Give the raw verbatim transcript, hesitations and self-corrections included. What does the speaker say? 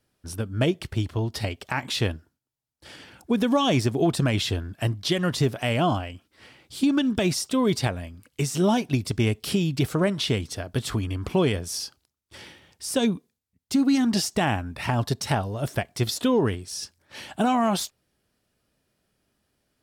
that make people take action. With the rise of automation and generative A I, human-based storytelling is likely to be a key differentiator between employers. So, do we understand how to tell effective stories? And are our